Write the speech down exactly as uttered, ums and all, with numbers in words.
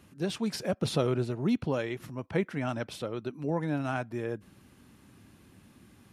This week's episode is a replay from a Patreon episode that Morgan and I did